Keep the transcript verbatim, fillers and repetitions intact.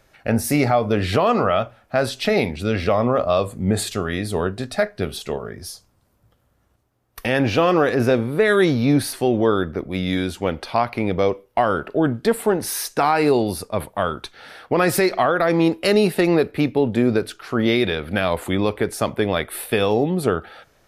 and see how the genre has changed, the genre of mysteries or detective stories. And genre is a very useful word that we use when talking about art or different styles of art. When I say art, I mean anything that people do that's creative. Now, if we look at something like films or